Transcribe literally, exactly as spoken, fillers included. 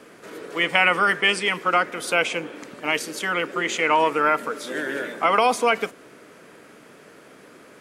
We have had a very busy and productive session, and I sincerely appreciate all of their efforts. Here, here. I would also like to